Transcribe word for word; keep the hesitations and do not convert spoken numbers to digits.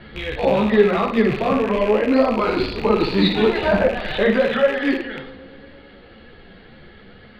Oh, I'm getting, I'm getting funneled on right now by the, by the sequel. Ain't that crazy?